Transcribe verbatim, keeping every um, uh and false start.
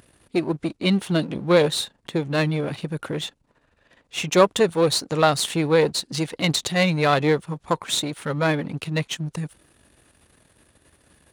It would be infinitely worse to have known you a hypocrite. She dropped her voice at the last few words, as if entertaining the idea of hypocrisy for a moment in connection with her